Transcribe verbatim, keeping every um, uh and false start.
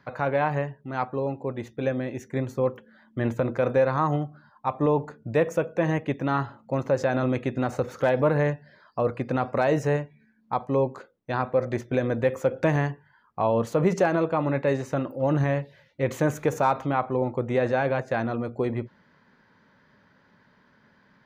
रखा गया है। मैं आप लोगों को डिस्प्ले में स्क्रीनशॉट मेंशन कर दे रहा हूं। आप लोग देख सकते हैं कितना कौन सा चैनल में कितना सब्सक्राइबर है और कितना प्राइस है। आप लोग यहां पर डिस्प्ले में देख सकते हैं और सभी चैनल का मोनेटाइजेशन ऑन है। एडसेंस के साथ में आप लोगों को दिया जाएगा। चैनल में कोई भी